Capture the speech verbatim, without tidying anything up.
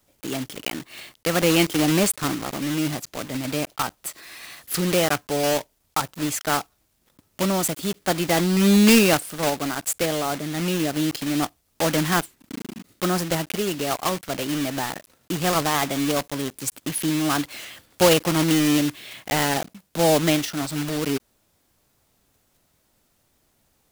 egentligen. Det var det egentligen mest handlar om i nyhetspodden, är det att fundera på att vi ska på något sätt hitta de där nya frågorna att ställa och den där nya vinklingen och, och den här, på något sätt det här kriget och allt vad det innebär i hela världen geopolitiskt, i Finland, på ekonomin, eh, på människorna som bor i